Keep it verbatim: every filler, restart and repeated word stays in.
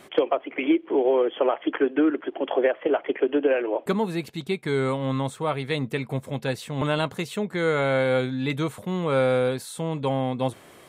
En particulier pour, euh, sur l'article deux, le plus controversé, l'article deux de la loi. Comment vous expliquez qu'on en soit arrivé à une telle confrontation ? On a l'impression que euh, les deux fronts euh, sont dans... dans...